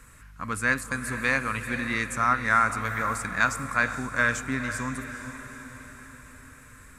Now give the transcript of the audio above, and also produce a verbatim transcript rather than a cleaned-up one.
Aber selbst wenn es so wäre und ich würde dir jetzt sagen, ja, also wenn wir aus den ersten drei äh, Spielen nicht so und so,